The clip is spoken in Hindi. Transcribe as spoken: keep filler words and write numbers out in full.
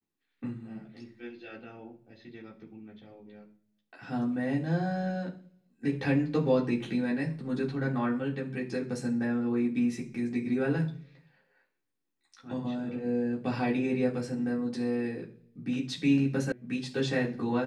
हम्म। इन्फ्लुएंस ज़्यादा हो ऐसी जगह पे घूमना चाहोगे आप? हाँ मैं ना, लाइक ठंड तो बहुत देख ली मैंने, तो मुझे थोड़ा नॉर्मल टेम्परेचर पसंद है, मतलब वही बीस इक्कीस डिग्री वाला। और अच्छा। अ, पहाड़ी एरिया पसंद है मुझे। बीच भी पसंद, बीच तो शायद गोवा